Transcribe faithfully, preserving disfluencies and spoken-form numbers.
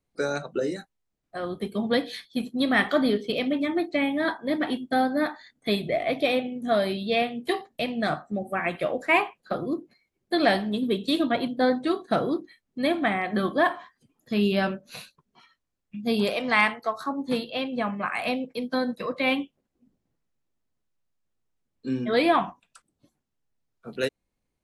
Ok, hợp lý á. Ừ thì cũng hợp lý. Thì nhưng mà có điều thì em mới nhắn với Trang á, nếu mà intern á thì để cho em thời gian chút, em nộp một vài chỗ khác thử, tức là những vị trí không phải intern trước thử, nếu mà được á thì ờ, thì em làm, còn không thì em vòng lại em intern chỗ Trang. Ừ, Hiểu ý không? hợp lý.